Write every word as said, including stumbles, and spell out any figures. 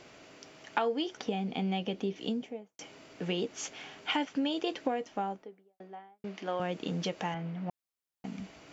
A weak yen and negative interest rates have made it worthwhile to be a landlord in Japan.